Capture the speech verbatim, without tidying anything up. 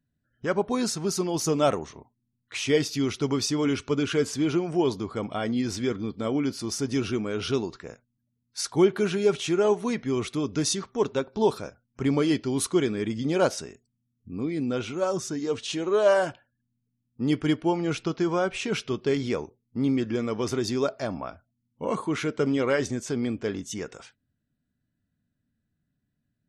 Я по пояс высунулся наружу. К счастью, чтобы всего лишь подышать свежим воздухом, а не извергнуть на улицу содержимое желудка. Сколько же я вчера выпил, что до сих пор так плохо, при моей-то ускоренной регенерации? Ну и нажрался я вчера... «Не припомню, что ты вообще что-то ел», — немедленно возразила Эмма. «Ох уж это мне разница менталитетов».